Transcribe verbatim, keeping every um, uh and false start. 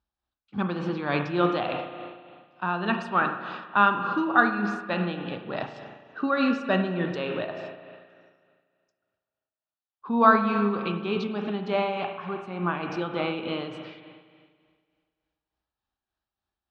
Remember, this is your ideal day. Uh, the next one, um, who are you spending it with? Who are you spending your day with? Who are you engaging with in a day? I would say my ideal day is